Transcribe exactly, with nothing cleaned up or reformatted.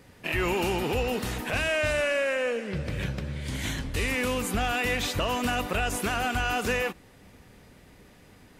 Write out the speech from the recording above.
Эй! Ты узнаешь, что напрасно называешь.